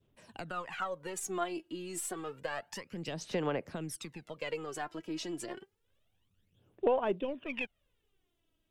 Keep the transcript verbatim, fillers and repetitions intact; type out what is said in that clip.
about how this might ease some of that congestion when it comes to people getting those applications in? Well, I don't think it